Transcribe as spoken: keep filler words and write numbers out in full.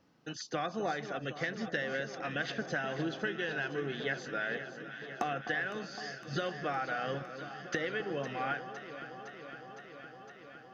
In Stars of Life are Mackenzie Davis, Amesh Patel, who was pretty good in that movie yesterday, uh, Daniel Zovato, David Wilmot,